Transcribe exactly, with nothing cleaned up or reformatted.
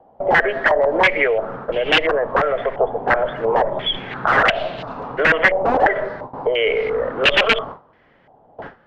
Habita en el medio, en el medio en el cual nosotros estamos inmersos. Ahora, los vectores, eh, nosotros